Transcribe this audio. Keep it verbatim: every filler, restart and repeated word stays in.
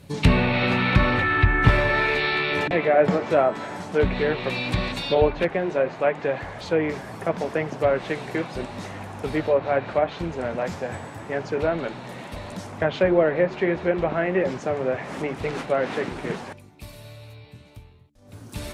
Hey guys, what's up? Luke here from Bowl Chickens. I'd just like to show you a couple of things about our chicken coops, and some people have had questions and I'd like to answer them and kind of show you what our history has been behind it and some of the neat things about our chicken coops.